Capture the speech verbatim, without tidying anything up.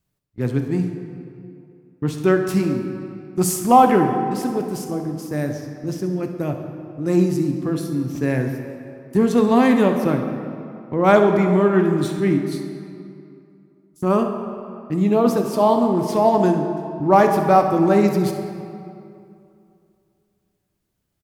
You guys with me? Verse thirteen. The sluggard. Listen what the sluggard says. Listen what the lazy person says. There's a line outside, or I will be murdered in the streets. Huh? And you notice that Solomon, when Solomon writes about the lazy